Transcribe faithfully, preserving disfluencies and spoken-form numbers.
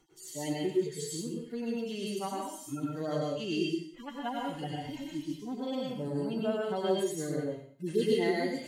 Sein typisches sweet creamy cheese sauce, mozzarella cheese, topped off with a hefty sprinkling of a rainbow-colored syrup. Beginners